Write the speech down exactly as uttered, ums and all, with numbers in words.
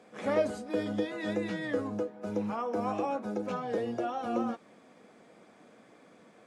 خزني وحوى الطيلة